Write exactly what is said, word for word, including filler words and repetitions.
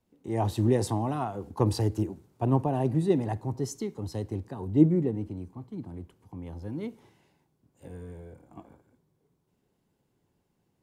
Et alors, si vous voulez, à ce moment-là, comme ça a été, pas non pas la récuser, mais la contester, comme ça a été le cas au début de la mécanique quantique, dans les toutes premières années, euh,